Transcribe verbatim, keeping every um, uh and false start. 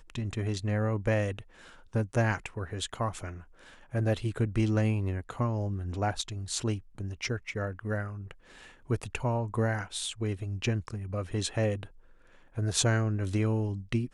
into his narrow bed, that that were his coffin, and that he could be lain in a calm and lasting sleep in the churchyard ground, with the tall grass waving gently above his head, and the sound of the old deep